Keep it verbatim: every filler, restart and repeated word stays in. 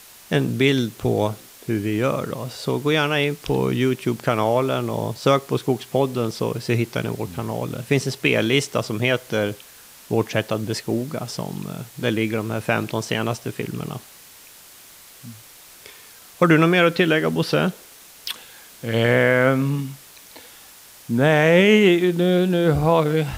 en bild på hur vi gör då. Så gå gärna in på YouTube-kanalen och sök på Skogspodden så, så hittar ni vår kanal. Det finns en spellista som heter Vårt sätt att beskoga, som där ligger de här femton senaste filmerna. Har du något mer att tillägga, Bosse? Um, nej, nu, nu har vi